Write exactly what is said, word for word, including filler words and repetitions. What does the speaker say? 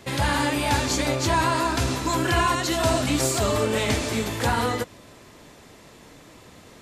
L'aria c'è già un raggio di sole più caldo.